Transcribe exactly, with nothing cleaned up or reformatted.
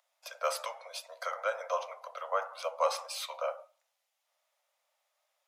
Доступность никогда не должны подрывать безопасность суда.